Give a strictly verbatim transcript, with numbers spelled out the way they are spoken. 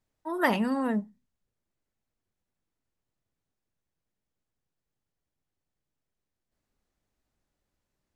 Ủa bạn ơi,